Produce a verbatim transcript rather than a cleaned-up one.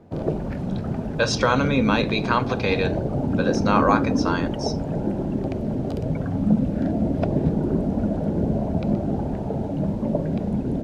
Astronomy might be complicated, but it's not rocket science.